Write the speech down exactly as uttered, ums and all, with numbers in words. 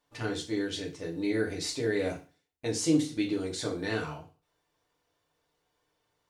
Sometimes veers into near hysteria and seems to be doing so now.